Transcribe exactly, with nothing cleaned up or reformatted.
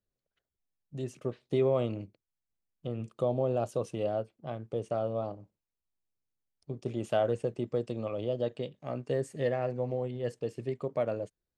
disruptivo en, en cómo la sociedad ha empezado a utilizar ese tipo de tecnología, ya que antes era algo muy específico para las